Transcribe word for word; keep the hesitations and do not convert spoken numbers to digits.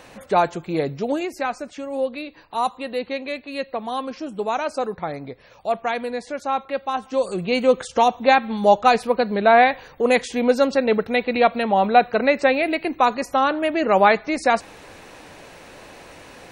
जा चुकी है। जो ही सियासत शुरू होगी आप ये देखेंगे कि ये तमाम इश्यूज दोबारा सर उठाएंगे और प्राइम मिनिस्टर साहब के पास जो ये जो स्टॉप गैप मौका इस वक्त मिला है उन्हें एक्सट्रीमिज्म से निपटने के लिए अपने मामला करने चाहिए, लेकिन पाकिस्तान में भी रवायती सियासत